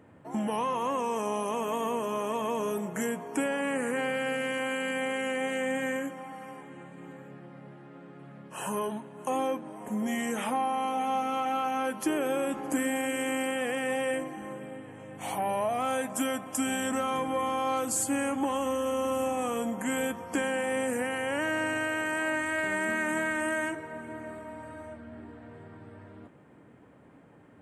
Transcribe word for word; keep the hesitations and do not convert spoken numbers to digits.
मांगते हैं हम अपनी हाजतें, हाजत रवा से मांगते